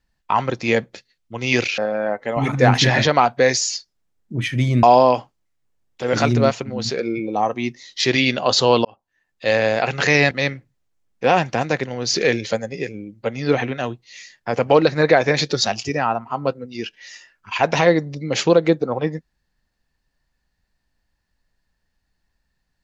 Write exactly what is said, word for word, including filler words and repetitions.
عمرو دياب، منير، آه كان واحد تاني، ورده ش- شلبي هشام عباس. وشيرين. اه. انت دخلت بقى شيرين. في الموسيقى العربية، شيرين، أصالة، آه أنغام. لا انت عندك الموسيقى، الفنانين الفنانين دول حلوين قوي. طب بقول لك نرجع تاني عشان انت سألتني على محمد منير. حد حاجة جد- مشهورة جدا الأغنية دي.